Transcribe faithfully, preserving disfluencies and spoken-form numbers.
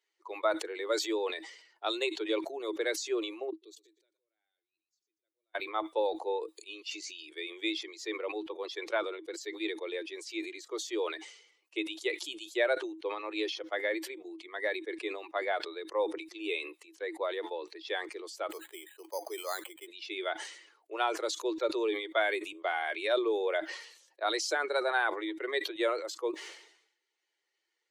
combattere l'evasione al netto di alcune operazioni molto spettacolari ma poco incisive. Invece mi sembra molto concentrato nel perseguire con le agenzie di riscossione che dichi- chi dichiara tutto ma non riesce a pagare i tributi, magari perché non pagato dai propri clienti, tra i quali a volte c'è anche lo Stato stesso, un po' quello anche che diceva un altro ascoltatore, mi pare, di Bari. Allora, Alessandra da Napoli, mi permetto di ascoltare.